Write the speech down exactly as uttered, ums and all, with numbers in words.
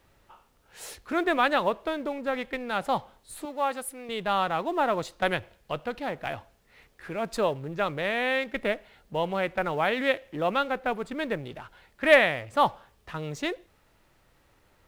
그런데 만약 어떤 동작이 끝나서 수고하셨습니다 라고 말하고 싶다면 어떻게 할까요? 그렇죠. 문장 맨 끝에 뭐뭐 했다는 완료에 러만 갖다 붙이면 됩니다. 그래서 당신